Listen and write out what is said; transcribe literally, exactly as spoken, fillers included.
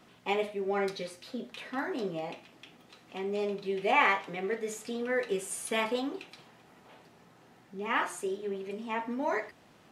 And if you want to just keep turning it and then do that, remember the steamer is setting. Now see, you even have more.